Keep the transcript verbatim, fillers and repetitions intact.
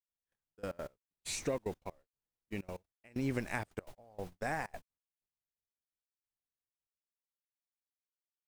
the struggle part, you know, and even after all that,